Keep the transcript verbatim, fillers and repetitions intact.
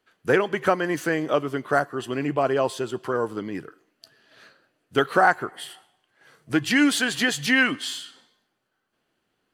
They don't become anything other than crackers when anybody else says a prayer over them either. They're crackers. The juice is just juice.